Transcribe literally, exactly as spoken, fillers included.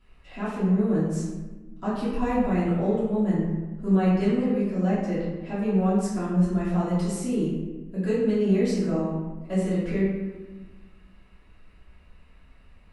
half in ruins, occupied by an old woman, whom I dimly recollected having once gone with my father to see, a good many years ago, as it appeared